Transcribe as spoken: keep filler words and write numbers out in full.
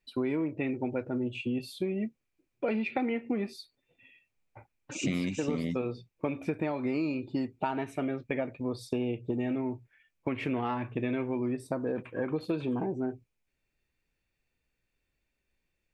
Isso eu entendo completamente isso e a gente caminha com isso. Isso Sim, que é sim. gostoso. Quando você tem alguém que tá nessa mesma pegada que você, querendo continuar, querendo evoluir, sabe? É, é gostoso demais, né?